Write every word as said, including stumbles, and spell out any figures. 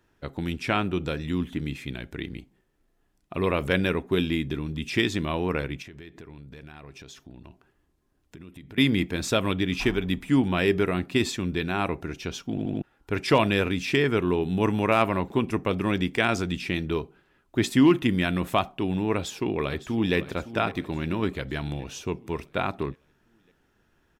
cominciando dagli ultimi fino ai primi. Allora vennero quelli dell'undicesima ora e ricevettero un denaro ciascuno. Venuti i primi pensavano di ricevere di più, ma ebbero anch'essi un denaro per ciascuno. Perciò nel riceverlo mormoravano contro il padrone di casa dicendo: questi ultimi hanno fatto un'ora sola e tu li hai trattati come noi che abbiamo sopportato.